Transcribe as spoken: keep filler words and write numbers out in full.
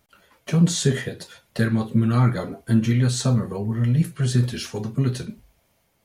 John Seicht, Dermot Monaghan and Julia Somerville were relief presenters for the bulletin.